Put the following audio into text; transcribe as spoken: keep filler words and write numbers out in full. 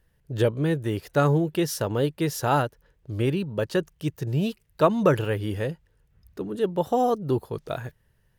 जब मैं देखता हूँ कि समय के साथ मेरी बचत कितनी कम बढ़ रही है तो मुझे बहुत दुख होता है।